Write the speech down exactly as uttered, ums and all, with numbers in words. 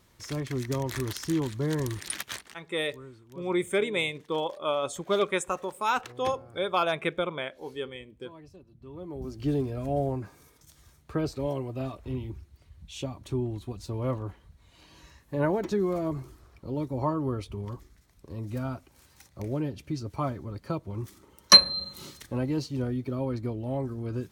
It's actually gone to a sealed bearing. Anche un riferimento uh, su quello che è stato fatto e vale anche per me, ovviamente. Like I said, the dilemma was getting it on, pressed on without any shop tools whatsoever. And I went to um, a local hardware store and got a one inch piece of pipe with a coupling. And I guess, you know, you could always go longer with it